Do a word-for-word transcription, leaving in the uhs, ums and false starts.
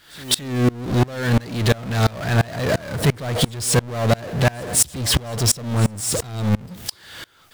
to learn that you don't know. And I, I think, like you just said, well, that, that speaks well to someone's um,